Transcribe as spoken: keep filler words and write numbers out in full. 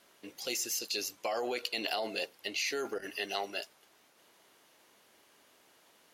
in places such as Barwick-in-Elmet and Sherburn-in-Elmet.